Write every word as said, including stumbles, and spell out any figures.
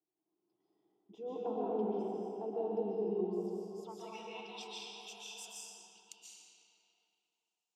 Joe Arroganis, Albert de Bellos sont également des joueurs de jeux de société.